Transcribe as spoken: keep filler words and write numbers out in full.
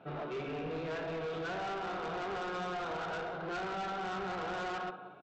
إن هي إلا أسماء